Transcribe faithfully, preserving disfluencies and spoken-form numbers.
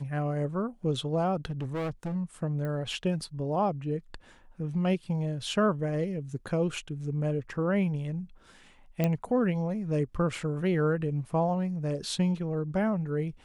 however, was allowed to divert them from their ostensible object of making a survey of the coast of the Mediterranean, and accordingly they persevered in following that singular boundary